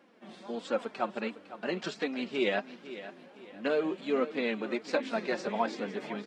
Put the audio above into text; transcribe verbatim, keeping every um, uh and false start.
also for company. And interestingly here, no European, with the exception, I guess, of Iceland, if you